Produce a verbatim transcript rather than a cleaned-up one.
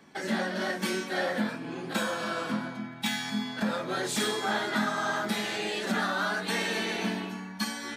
जलधितरंगा तब शुभ नामे जागे